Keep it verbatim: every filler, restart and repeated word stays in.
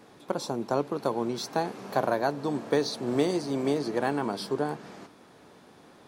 És presentar el protagonista carregat d'un pes més i més gran a mesura